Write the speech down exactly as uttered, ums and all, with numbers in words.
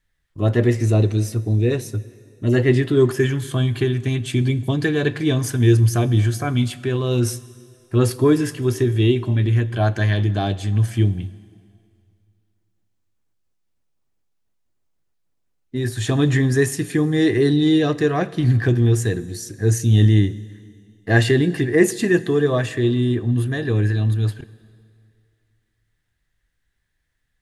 Vou até pesquisar depois dessa conversa, mas acredito eu que seja um sonho que ele tenha tido enquanto ele era criança mesmo, sabe? Justamente pelas, pelas coisas que você vê e como ele retrata a realidade no filme. Isso, chama Dreams. Esse filme, ele alterou a química do meu cérebro. Assim, ele... Eu achei ele incrível. Esse diretor, eu acho ele um dos melhores. Ele é um dos meus